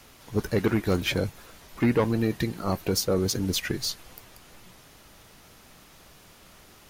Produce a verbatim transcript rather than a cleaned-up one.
with agriculture predominating after service industries.